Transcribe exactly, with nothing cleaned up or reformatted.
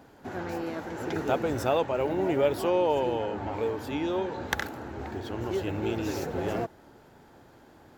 Está pensado para un universo más reducido, que son los cien mil estudiantes.